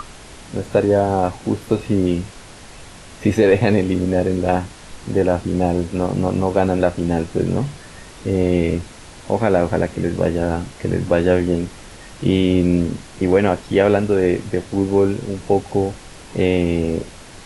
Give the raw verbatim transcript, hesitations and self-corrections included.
No estaría justo si, si se dejan eliminar en la de la final, no, no, no ganan la final, pues, ¿no? Eh, ojalá, ojalá que les vaya, que les vaya bien. Y, y bueno, aquí hablando de, de fútbol un poco, eh,